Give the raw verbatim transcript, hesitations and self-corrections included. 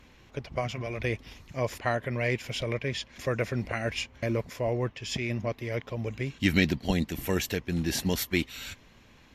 at the possibility of park and ride facilities for different parts. I look forward to seeing what the outcome would be. You've made the point the first step in this must be